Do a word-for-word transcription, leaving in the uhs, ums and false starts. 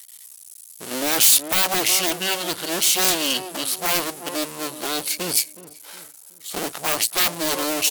Лишь с помощью мирных решений мы сможем предотвратить широкомасштабный рост